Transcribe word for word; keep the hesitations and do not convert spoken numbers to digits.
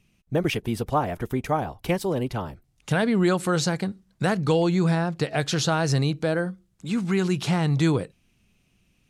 Membership fees apply after free trial. Cancel anytime. Can I be real for a second? That goal you have to exercise and eat better, you really can do it.